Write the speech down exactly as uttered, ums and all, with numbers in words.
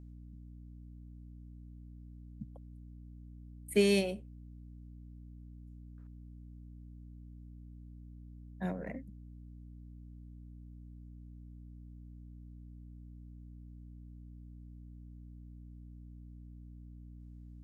Sí, a ver.